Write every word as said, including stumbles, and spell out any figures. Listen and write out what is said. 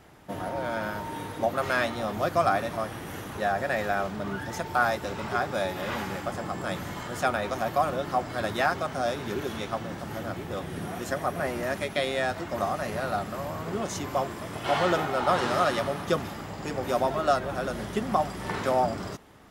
Khoảng một năm nay nhưng mà mới có lại đây thôi. Và cái này là mình phải xách tay từ bên Thái về để mình có sản phẩm này. Nên sau này có thể có nữa không, hay là giá có thể giữ được gì không thì không thể nào biết được. Thì sản phẩm này, cây cây túi cầu đỏ này là nó rất là xuyên bông. Bông nó lưng là nó thì nó là dạng bông chum. Khi một giờ bông nó lên có thể lên chín bông tròn.